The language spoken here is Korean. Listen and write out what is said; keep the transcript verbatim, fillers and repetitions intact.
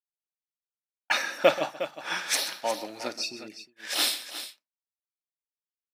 아 농사치.